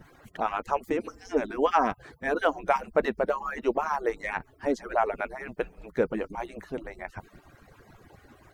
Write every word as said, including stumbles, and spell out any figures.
อ่าทำฝีมือหรือว่าในเรื่องของการประดิษฐ์ประดอยอยู่บ้านอะไรเงี้ยให้ใช้เวลาเหล่านั้นให้มันเป็นเกิดประโยชน์มากยิ่งขึ้นอะไรเงี้ยครับ